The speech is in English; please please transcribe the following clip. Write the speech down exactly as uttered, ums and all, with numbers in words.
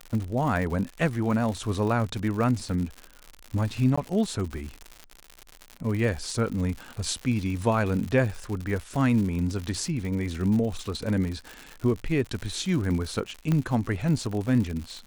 And why, when everyone else was allowed to be ransomed, might he not also be? Oh yes, certainly, a speedy, violent death would be a fine means of deceiving these remorseless enemies who appeared to pursue him with such incomprehensible vengeance.